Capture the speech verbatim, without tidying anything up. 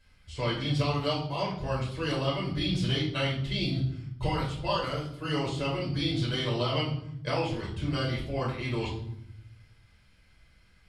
Soybeans out of Elkmount, corn's three eleven, beans at eight nineteen, corn at Sparta three oh seven, beans at eight eleven, Ellsworth two ninety-four and eight oh